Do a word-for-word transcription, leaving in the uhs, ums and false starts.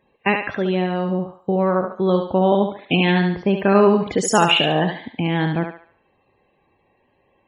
at Clio or local, and they go to Sasha and are